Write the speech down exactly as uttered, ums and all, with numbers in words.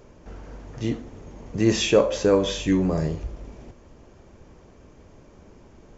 This Shop sells Siew Mai